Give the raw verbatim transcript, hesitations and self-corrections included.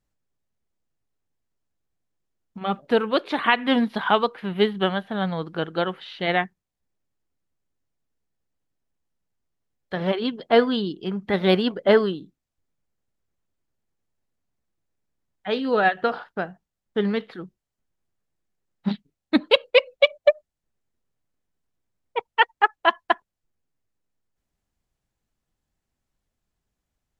ما بتربطش حد من صحابك في فيسبا مثلا وتجرجروا في الشارع؟ انت غريب قوي، انت غريب قوي. ايوه تحفة. في المترو.